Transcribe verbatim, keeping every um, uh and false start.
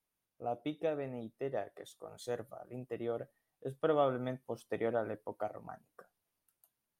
La pica beneitera que es conserva a l'interior és probablement posterior a l'època romànica.